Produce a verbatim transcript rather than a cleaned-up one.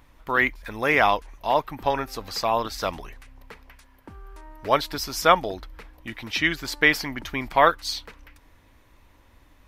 separate, and lay out all components of a solid assembly. Once disassembled, you can choose the spacing between parts,